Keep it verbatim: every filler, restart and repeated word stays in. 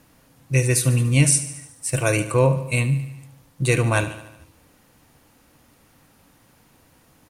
Desde su niñez se radicó en Yerumal.